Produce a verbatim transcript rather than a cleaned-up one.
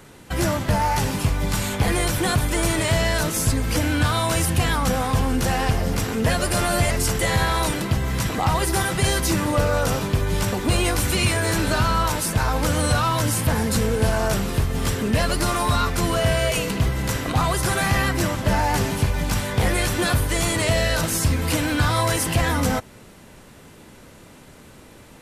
Go back, and if nothing else, you can always count on that. I'm never gonna let you down. I'm always gonna build you up. But when you're feeling lost, I will always find you love. I'm never gonna walk away. I'm always gonna have your back. And if nothing else, you can always count on